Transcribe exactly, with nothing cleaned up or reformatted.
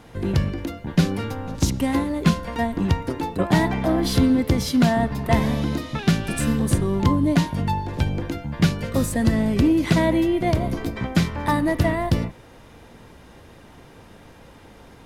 力いっぱいドアを閉めてしまった。いつもそうね、幼い針であなた